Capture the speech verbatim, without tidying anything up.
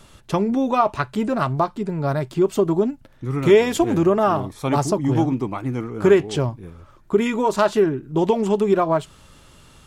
정부가 바뀌든 안 바뀌든 간에 기업 소득은 계속 예. 늘어나 왔었고요. 유보금도 많이 늘어나고. 그랬죠. 예. 그리고 사실 노동소득이라고 할 수